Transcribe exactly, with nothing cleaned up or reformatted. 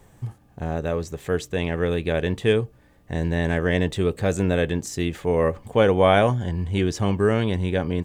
Uh, that was the first thing I really got into. And then I ran into a cousin that I didn't see for quite a while, and he was homebrewing, and he got me